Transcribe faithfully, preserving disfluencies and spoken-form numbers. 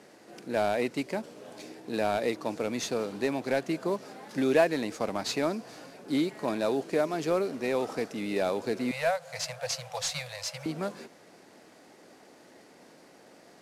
La ética, la, el compromiso democrático, plural en la información y con la búsqueda mayor de objetividad. Objetividad que siempre es imposible en sí misma.